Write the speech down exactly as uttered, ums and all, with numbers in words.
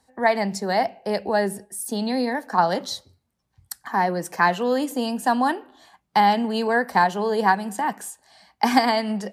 right into it. It was senior year of college. I was casually seeing someone and we were casually having sex. And